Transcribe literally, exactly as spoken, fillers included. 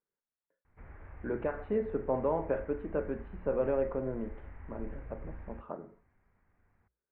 Le quartier, cependant, perd petit à petit sa valeur économique, malgré sa place centrale.